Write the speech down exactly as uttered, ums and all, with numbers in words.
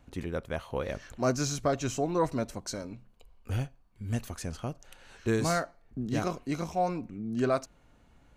natuurlijk dat weggooien. Maar het is een spuitje zonder of met vaccin? Huh? Met vaccin, schat. Dus, maar je, ja. kan, je kan gewoon... Je laat